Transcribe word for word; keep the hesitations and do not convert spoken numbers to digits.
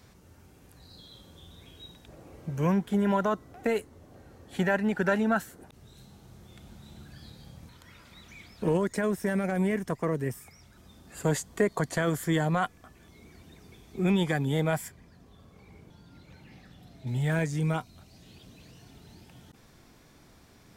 分岐に戻って左に下ります。大茶臼山が見えるところです。そして小茶臼山、海が見えます。宮島。